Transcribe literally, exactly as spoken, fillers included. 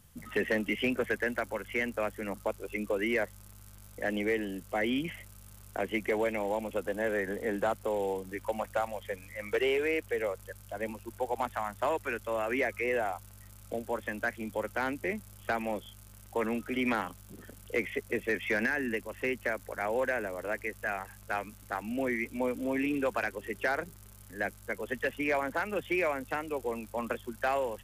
sesenta y cinco a setenta por ciento hace unos cuatro o cinco días a nivel país, así que bueno, vamos a tener el, el dato de cómo estamos en, en breve, pero estaremos un poco más avanzados, pero todavía queda un porcentaje importante. Estamos con un clima ex excepcional de cosecha por ahora, la verdad que está, está, está muy, muy, muy lindo para cosechar. La, la cosecha sigue avanzando, sigue avanzando con, con resultados